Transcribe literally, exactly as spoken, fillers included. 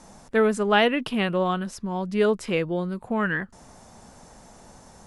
There was a lighted candle on a small deal table in the corner.